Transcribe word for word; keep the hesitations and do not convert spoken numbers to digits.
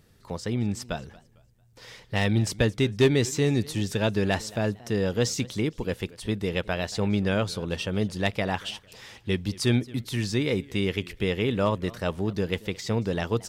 Conseil municipal. La municipalité de Messine utilisera de l'asphalte recyclé pour effectuer des réparations mineures sur le chemin du lac à l'Arche. Le bitume utilisé a été récupéré lors des travaux de réfection de la route